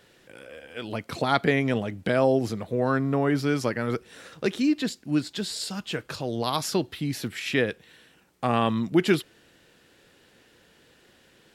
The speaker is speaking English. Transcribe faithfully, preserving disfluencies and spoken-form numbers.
uh, like clapping and like bells and horn noises. Like I was like, he just was just such a colossal piece of shit. Um, which is